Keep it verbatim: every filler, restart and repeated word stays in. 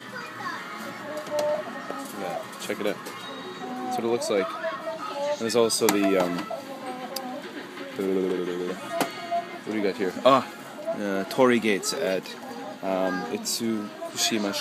Yeah, check it out. That's what it looks like. And there's also the, um, the what do you got here? Ah, uh, torii gates at um, Itsukushima